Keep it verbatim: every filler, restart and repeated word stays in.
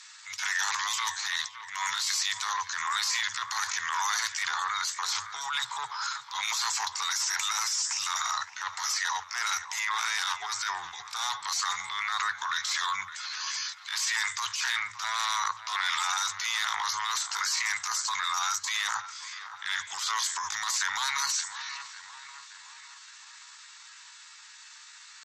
entregárnoslo lo que no necesita o lo que no le sirve para que no lo deje tirado en el espacio público. Vamos a fortalecer las, la capacidad operativa de Aguas de Bogotá, pasando una recolección de ciento ochenta toneladas día, más o menos trescientas toneladas día en el curso de las próximas semanas.